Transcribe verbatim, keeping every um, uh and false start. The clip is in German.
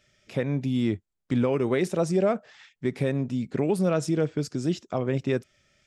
kennen die Below-the-Waist-Rasierer, wir kennen die großen Rasierer fürs Gesicht, aber wenn ich dir jetzt